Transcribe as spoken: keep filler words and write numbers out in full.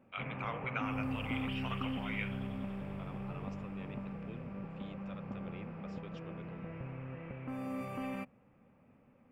متعودة على طريقة حركة معينة. انا انا اصلا يعني في البول في ثلاث تمارين بسويتش ما بينهم.